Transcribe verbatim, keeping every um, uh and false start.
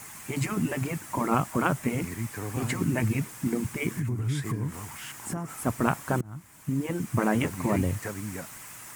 ᱦᱤᱡᱩᱜ ᱞᱟᱹᱜᱤᱫ ᱠᱚᱲᱟ ᱚᱲᱟᱜ ᱛᱮ ᱦᱤᱡᱩᱜ ᱞᱟᱹᱜᱤᱫ ᱞᱩᱝᱛᱤ ᱵᱩᱲᱦᱤ ᱠᱚ ᱥᱟᱵ ᱥᱟᱯᱲᱟᱜ ᱠᱟᱱᱟ ᱧᱮᱞ ᱵᱟᱲᱟᱭᱮᱫ ᱠᱚᱣᱟᱞᱮ।